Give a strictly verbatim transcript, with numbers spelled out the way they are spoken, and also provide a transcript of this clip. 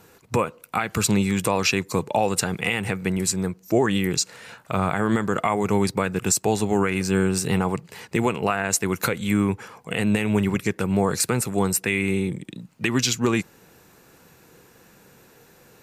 But I personally use Dollar Shave Club all the time and have been using them for years. Uh, I remembered I would always buy the disposable razors, and I would they wouldn't last. They would cut you, and then when you would get the more expensive ones, they they were just really